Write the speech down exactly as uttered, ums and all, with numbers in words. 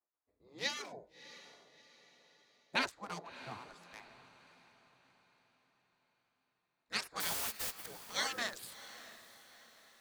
You. That's what I want you to understand. That's what I want you to harness.